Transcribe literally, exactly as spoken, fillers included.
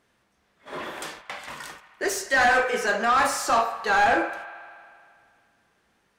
This dough is a nice soft dough.